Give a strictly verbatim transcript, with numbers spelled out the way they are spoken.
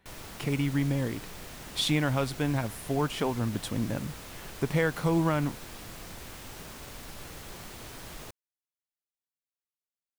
Katie remarried. She and her husband have four children between them. The pair co-run